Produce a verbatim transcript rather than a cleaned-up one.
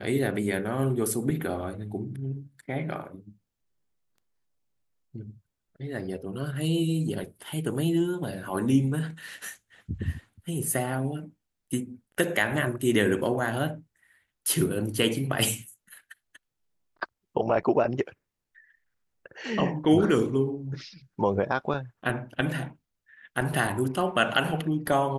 ý là bây giờ nó vô showbiz rồi nên cũng khác rồi. Ừ. Ý là giờ tụi nó thấy, giờ thấy tụi mấy đứa mà hội liêm á, thấy sao á, thì tất cả mấy anh kia đều được bỏ qua hết, trừ anh trai chín bảy. Không ai cứu anh chứ. Không cứu được luôn. Mọi người ác quá. Anh anh thà anh thà nuôi tóc mà anh không nuôi con,